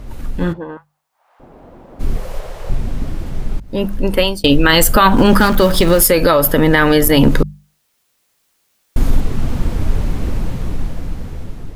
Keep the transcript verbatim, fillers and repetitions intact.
Uhum. En- Entendi. Mas qual um cantor que você gosta? Me dá um exemplo.